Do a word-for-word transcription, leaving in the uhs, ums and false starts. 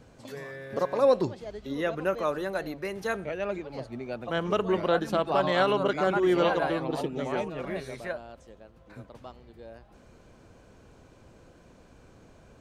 Berapa lama tuh? Iya bener, Claudia nggak di ban Cam. Kayaknya lagi lemas gini kan. Member belum pernah disapa nih. Halo berkah Dwi, welcome to membership nih. Terbang juga.